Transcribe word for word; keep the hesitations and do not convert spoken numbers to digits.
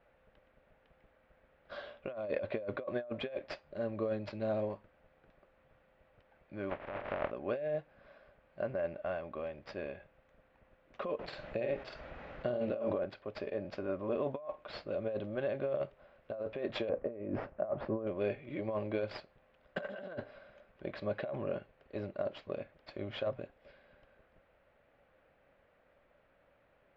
Right, okay, I've got my object. I'm going to now move that out of the way, and then I'm going to cut it, and I'm going to put it into the little box that I made a minute ago. Now the picture is absolutely humongous because my camera isn't actually too shabby.